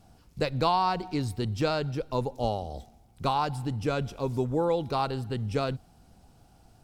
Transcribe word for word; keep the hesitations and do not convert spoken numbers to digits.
that God is the judge of all. God's the judge of the world. God is the judge